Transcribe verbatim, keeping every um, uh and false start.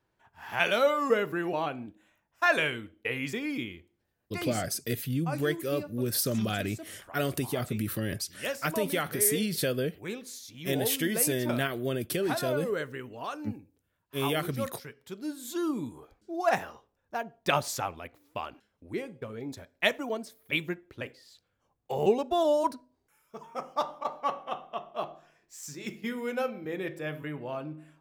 Hello, everyone. Hello, Daisy. Applies. If you break up with somebody, I don't think y'all can be friends. Yes, I think y'all can see each other we'll see you in the streets later. And not want to kill each Hello, other. Hello, everyone. And How y'all can be your trip to the zoo? Well, that does sound like fun. We're going to everyone's favorite place. All aboard. See you in a minute, everyone.